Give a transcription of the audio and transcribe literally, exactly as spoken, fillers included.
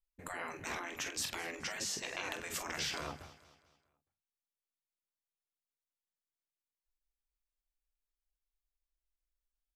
Ground behind transparent dress in Adobe Photoshop.